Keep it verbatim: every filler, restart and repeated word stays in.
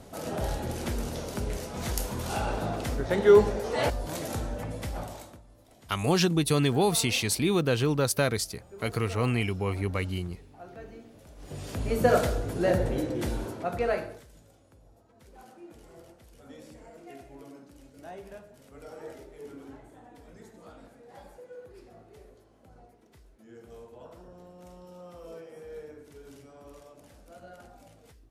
Thank you. А может быть, он и вовсе счастливо дожил до старости, окруженный любовью богини.